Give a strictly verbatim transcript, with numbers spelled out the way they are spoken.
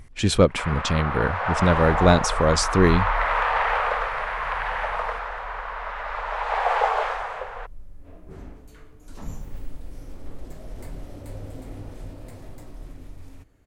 She swept from the chamber, with never a glance for us three.